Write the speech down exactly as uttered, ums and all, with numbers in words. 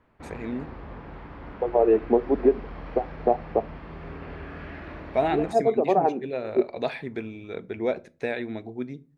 فاهمني؟ برافو عليك، مضبوط جدًا، صح، صح، صح. فأنا عن هي نفسي الحياة ما برضه عنديش عبارة عن مشكلة أضحي بال بالوقت بتاعي ومجهودي